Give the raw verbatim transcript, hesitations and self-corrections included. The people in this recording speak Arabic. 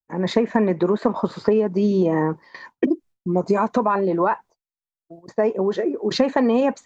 أنا شايفة إن الدروس الخصوصية دي مضيعة طبعًا للوقت، وسي وشاي وشايفة إن هي بس